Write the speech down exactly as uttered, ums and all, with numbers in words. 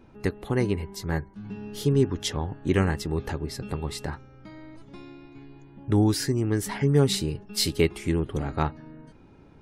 뜩 퍼내긴 했지만 힘이 붙여 일어나지 못하고 있었던 것이다. 노 스님은 살며시 지게 뒤로 돌아가